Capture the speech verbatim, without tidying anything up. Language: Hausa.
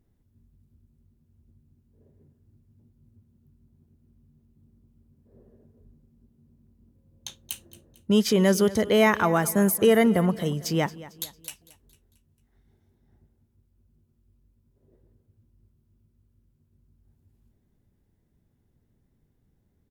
Ni ce na zo ta ɗaya a wasan tseren da muka yi jiya.